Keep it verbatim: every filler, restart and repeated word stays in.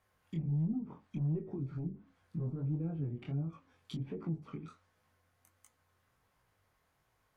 Il ouvre une léproserie dans un village à l'écart qu'il fait construire.